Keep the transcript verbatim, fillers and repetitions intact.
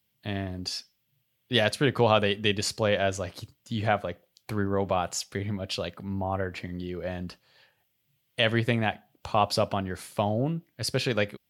And yeah, it's pretty cool how they, they display it as like, you have like three robots pretty much like monitoring you, and everything that pops up on your phone, especially like